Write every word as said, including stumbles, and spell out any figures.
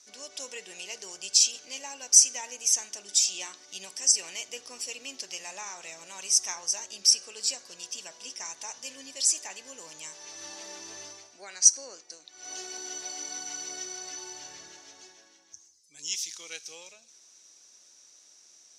due ottobre duemiladodici nell'aula absidale di Santa Lucia, in occasione del conferimento della laurea honoris causa in psicologia cognitiva applicata dell'Università di Bologna. Buon ascolto! Magnifico oratore,